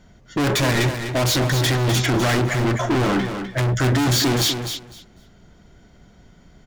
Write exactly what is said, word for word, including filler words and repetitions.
Forte also continues to write and record, and produces